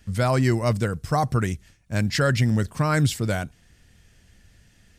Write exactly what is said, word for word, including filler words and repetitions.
value of their property and charging them with crimes for that.